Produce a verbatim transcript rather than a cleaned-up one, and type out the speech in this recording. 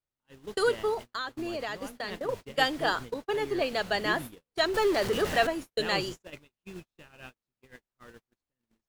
తూర్పు ఆగ్నేయ రాజస్థాన్లో గంగా ఉపనదులైన బనాస్, చంబల్ నదులు ప్రవహిస్తున్నాయి.